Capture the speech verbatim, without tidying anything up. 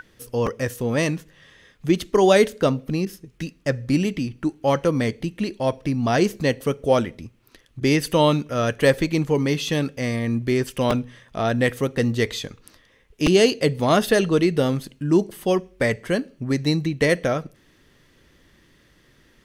or S O Ns, which provides companies the ability to automatically optimize network quality based on uh, traffic information and based on uh, network congestion. A I advanced algorithms look for patterns within the data